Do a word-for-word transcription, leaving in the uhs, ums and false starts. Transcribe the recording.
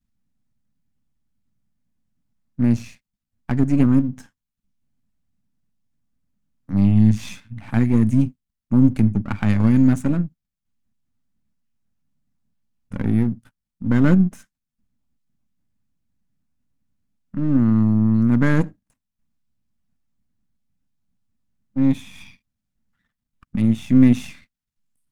ماشي. الحاجة دي جماد. ماشي. الحاجة دي ممكن تبقى حيوان مثلا. طيب. بلد. مم. نبات. ماشي. ماشي ماشي.